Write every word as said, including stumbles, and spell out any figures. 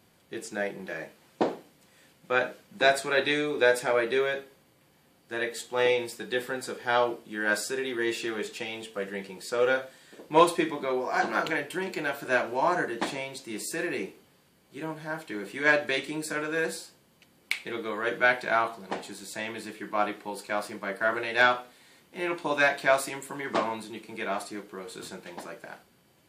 it's night and day. But that's what I do, that's how I do it. That explains the difference of how your acidity ratio is changed by drinking soda. Most people go, well, I'm not going to drink enough of that water to change the acidity. You don't have to. If you add baking soda to this, it'll go right back to alkaline, which is the same as if your body pulls calcium bicarbonate out, and it'll pull that calcium from your bones and you can get osteoporosis and things like that.